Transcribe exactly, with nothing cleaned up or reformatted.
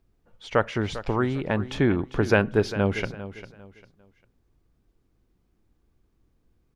Structures three and two present this notion.